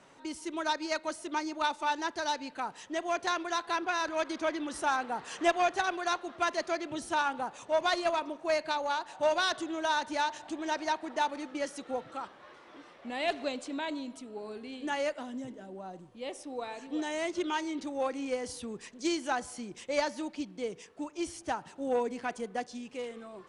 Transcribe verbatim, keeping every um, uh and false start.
bisimulabyeko simanyi bwafaana talabika ne bw'otambula Kampala road toli musanga ne bw'otambula ku Pate toli musanga oba ye wamukwekawa oba atunula atya tumulabira ku W B S kwokka naye gwe nkimanyi nti woli naye ani awali Yesu wali naye nkimanyi nti woli Yesu Jesus eyazuukidde ku Easter woli kati eddakiika eno